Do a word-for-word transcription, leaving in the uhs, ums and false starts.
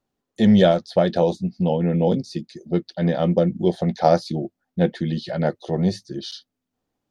Im Jahr zweitausendneunundneunzig wirkt eine Armbanduhr von Casio natürlich anachronistisch.